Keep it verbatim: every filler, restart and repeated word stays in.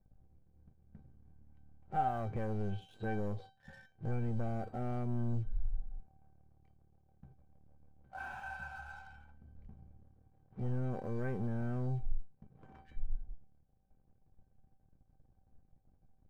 Oh, okay, those are Ziggles. I don't need that. Um... You know, right now...